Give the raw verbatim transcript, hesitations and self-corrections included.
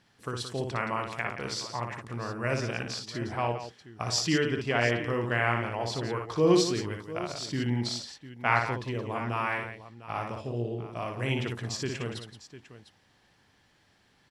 first full-time on-campus entrepreneur in residence to help uh, steer the T I A program and also work closely with uh, students, faculty, alumni, uh, the whole uh, range of constituents.